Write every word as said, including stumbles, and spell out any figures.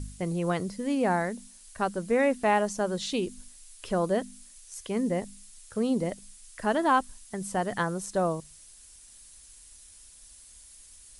Then he went into the yard, caught the very fattest of the sheep, killed it, skinned it, cleaned it, cut it up, and set it on the stove.